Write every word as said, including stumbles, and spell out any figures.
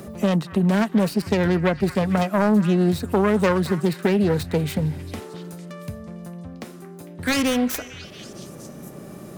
and do not necessarily represent my own views or those of this radio station. Greetings.